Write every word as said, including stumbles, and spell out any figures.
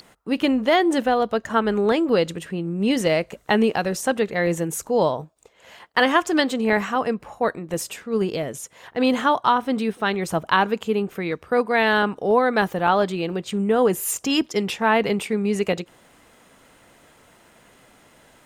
We can then develop a common language between music and the other subject areas in school. And I have to mention here how important this truly is. I mean, how often do you find yourself advocating for your program or a methodology in which you know is steeped in tried and true music education?